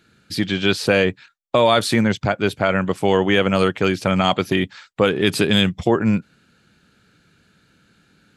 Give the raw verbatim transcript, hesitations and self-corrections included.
easy to just say, oh, I've seen this, pat- this pattern before. We have another Achilles tendinopathy, but it's an important